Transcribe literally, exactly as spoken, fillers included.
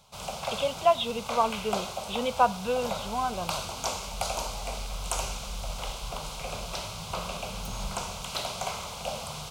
Et quelle place je vais pouvoir lui donner? Je n'ai pas besoin d'un homme.